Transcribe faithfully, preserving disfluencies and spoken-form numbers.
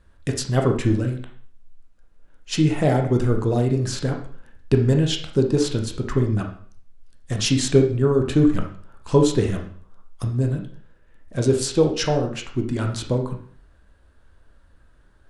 It's never too late. She had, with her gliding step, diminished the distance between them, and she stood nearer to him, close to him, a minute, as if still charged with the unspoken.